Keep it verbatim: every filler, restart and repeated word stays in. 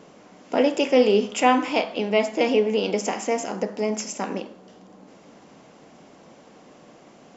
Politically, Trump had invested heavily in the success of the planned summit.